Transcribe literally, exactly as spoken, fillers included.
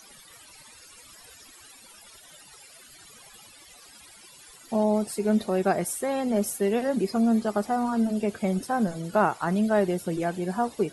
어, 지금 저희가 에스엔에스를 미성년자가 사용하는 게 괜찮은가, 아닌가에 대해서 이야기를 하고